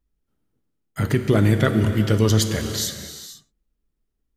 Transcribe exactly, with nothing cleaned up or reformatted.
Aquest planeta orbita dos estels.